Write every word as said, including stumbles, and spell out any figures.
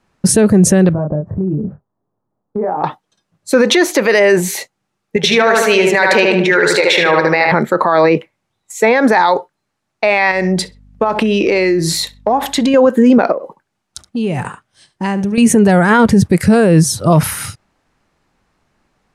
was so concerned about that sleeve. Yeah. So the gist of it is the G R C is now taking jurisdiction over the manhunt for Carly. Sam's out, and Bucky is off to deal with Zemo. Yeah. And the reason they're out is because of